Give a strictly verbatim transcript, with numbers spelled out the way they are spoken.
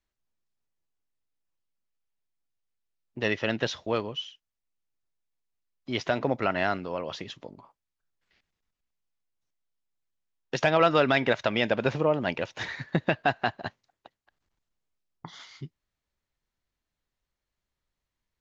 de diferentes juegos y están como planeando o algo así, supongo. Están hablando del Minecraft también. ¿Te apetece probar el Minecraft?